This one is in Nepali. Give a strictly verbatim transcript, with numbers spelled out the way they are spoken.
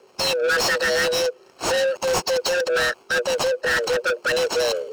तीन वर्षका लागि फिल्म इन्स्टिट्युटमा अतिथि प्राध्यापक पनि थिइन्।